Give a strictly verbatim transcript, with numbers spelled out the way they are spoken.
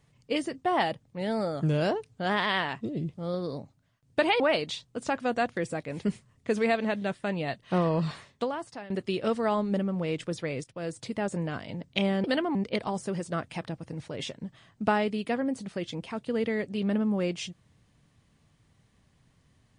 Is it bad? Ugh. Huh? Ah. Hey. Ugh. But hey, wage. Let's talk about that for a second, because we haven't had enough fun yet. Oh. The last time that the overall minimum wage was raised was two thousand nine, and minimum, it also has not kept up with inflation. By the government's inflation calculator, the minimum wage